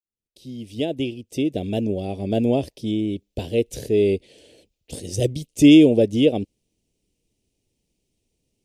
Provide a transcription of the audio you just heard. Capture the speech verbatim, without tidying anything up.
qui vient d'hériter d'un manoir, un manoir qui paraît très, très habité, on va dire.